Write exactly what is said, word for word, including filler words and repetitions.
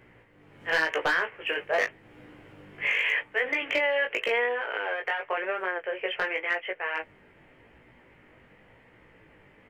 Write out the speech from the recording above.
دو بحث وجود داره. من اینکه دیگه در قالب مناطق کشورم، یعنی هرچه بر